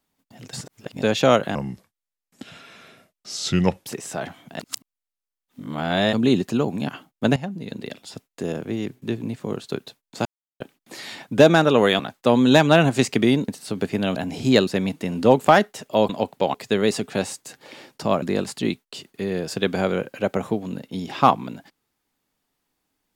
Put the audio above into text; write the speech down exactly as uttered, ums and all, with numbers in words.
helt länge. Så jag kör en, en synopsis här. Nej, de blir lite långa. Men det händer ju en del. Så att eh, vi, det, ni får stå ut. Så här. The Mandalorian. De lämnar den här fiskebyn. Så befinner de en hel sig mitt i en dogfight. Och, och bak. The Razor Crest tar en del stryk. Eh, så det behöver reparation i hamn.